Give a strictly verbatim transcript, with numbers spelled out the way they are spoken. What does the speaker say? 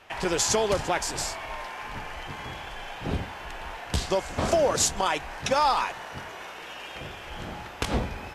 To the solar plexus. The force, my God.